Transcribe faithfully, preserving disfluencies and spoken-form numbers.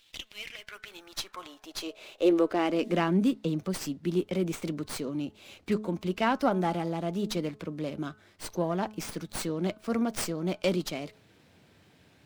Distribuirlo ai propri nemici politici e invocare grandi e impossibili redistribuzioni. Più complicato andare alla radice del problema: scuola, istruzione, formazione e ricerca.